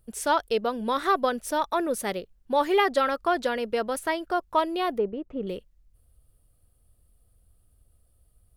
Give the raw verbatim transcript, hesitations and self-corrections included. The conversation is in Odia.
ଶ ଏବଂ ମହାବଂଶ ଅନୁସାରେ ମହିଳା ଜଣକ ଜଣେ ବ୍ୟବସାୟୀଙ୍କ କନ୍ୟା ଦେବୀ ଥିଲେ ।